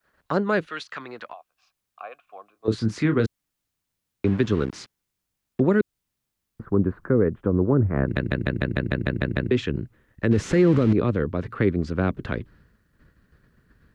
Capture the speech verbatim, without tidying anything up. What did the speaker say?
On my first coming into office, I had formed the most sincere resolution in vigilance. What are when discouraged on the one hand and, and, and, and, and, and, and ambition, and assailed on the other by the cravings of appetite?